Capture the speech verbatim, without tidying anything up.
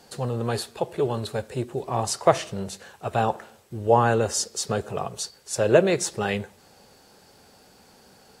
It's one of the most popular ones where people ask questions about wireless smoke alarms. So let me explain.